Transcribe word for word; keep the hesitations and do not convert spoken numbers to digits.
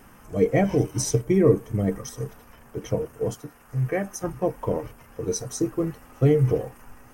Why Apple is superior to Microsoft, Petrov posted and grabbed some popcorn for the subsequent flame war.